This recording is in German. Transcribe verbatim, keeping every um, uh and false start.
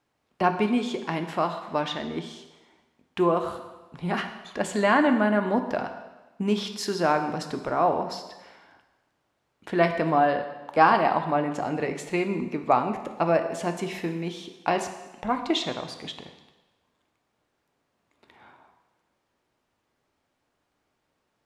Da bin ich einfach wahrscheinlich durch, ja, das Lernen meiner Mutter, nicht zu sagen, was du brauchst, vielleicht einmal gerne auch mal ins andere Extrem gewankt, aber es hat sich für mich als praktisch herausgestellt.